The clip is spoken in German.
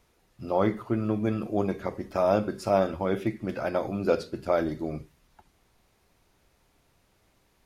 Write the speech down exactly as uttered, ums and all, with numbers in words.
Neugründungen ohne Kapital bezahlen häufig mit einer Umsatzbeteiligung.